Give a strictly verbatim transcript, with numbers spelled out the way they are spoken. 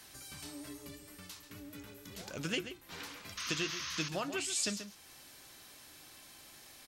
Did they? Did it? Did one just sim?